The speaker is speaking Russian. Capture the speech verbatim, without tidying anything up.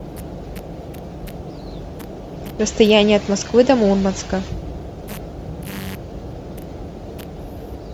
расстояние от москвы до мурманска